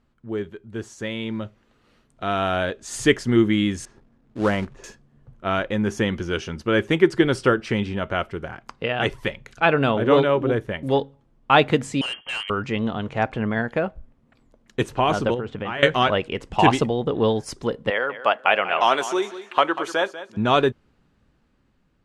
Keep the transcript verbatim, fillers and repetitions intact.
with the same uh, six movies ranked uh, in the same positions. But I think it's going to start changing up after that. Yeah. I think. I don't know. I don't we'll, know, but we'll, I think. Well, I could see merging on Captain America. It's possible. Uh, the first Avenger. I, on, like, it's possible be, that we'll split there, but I don't know. Honestly, one hundred percent not a